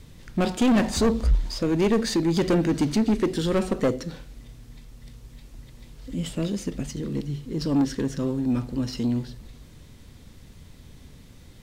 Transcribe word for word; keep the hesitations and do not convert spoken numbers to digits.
Martina Zuc, ça veut dire que celui qui est un petit tu qui fait toujours la tête. Et ça, je ne sais pas si je vous l'ai dit. Et je remercie le travail de ma commission.